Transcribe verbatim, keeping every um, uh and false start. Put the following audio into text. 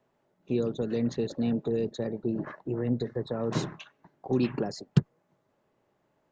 He also lends his name to a charity event, the Charles Coody Classic.